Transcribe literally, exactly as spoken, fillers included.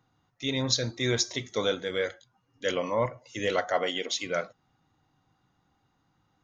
Tiene un sentido estricto del deber, del honor y de la caballerosidad.